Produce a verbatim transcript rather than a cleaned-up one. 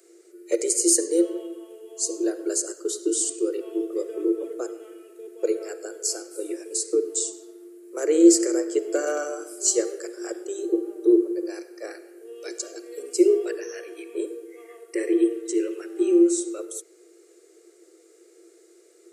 Edisi Senin sembilan belas Agustus dua ribu dua puluh empat, peringatan Santo Yohanes Kudus. Mari sekarang kita siapkan hati untuk mendengarkan bacaan Injil pada hari ini dari Injil Matius bab